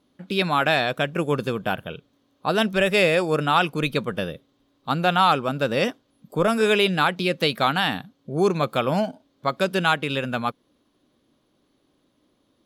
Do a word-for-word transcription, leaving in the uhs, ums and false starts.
நாட்டியமாட கற்றுக் கொடுத்து விட்டார்கள். அதன் பிறகு ஒரு நாள் குறிக்கப்பட்டது. அந்த நாள் வந்தது. குரங்குகளின் நாட்டியத்தை காண ஊர் மக்களும் பக்கத்து நாட்டில் இருந்த மக்